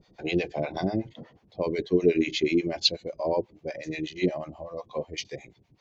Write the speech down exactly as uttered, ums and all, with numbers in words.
تغییر فرهنگ تا به طور ریشه‌ای مصرف آب و انرژی آنها را کاهش دهیم.